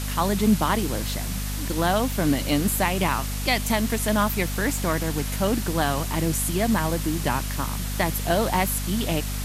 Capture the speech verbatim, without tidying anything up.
Collagen Body Lotion. Glow from the inside out. Get ten percent off your first order with code GLOW at osea malibu dot com. That's O S E A